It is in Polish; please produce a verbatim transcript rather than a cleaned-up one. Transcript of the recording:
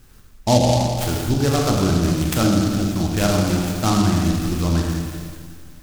O, przez długie lata byłem dziennikarzem, ofiarą nieustannej, niestrudzonej